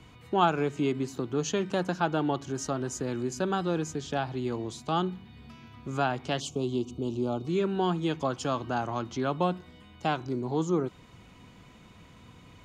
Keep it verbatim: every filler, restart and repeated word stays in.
معرفی بیست و دو شرکت خدمات رسال سرویس مدارس شهری استان و کشف یک میلیاردی ماهی قاچاق در حاجی آباد تقدیم حضور